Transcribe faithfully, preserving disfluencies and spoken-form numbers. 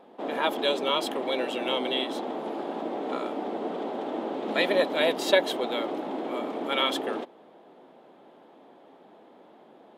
a half a dozen Oscar winners or nominees. Uh, I even had, I had sex with a, uh, an Oscar.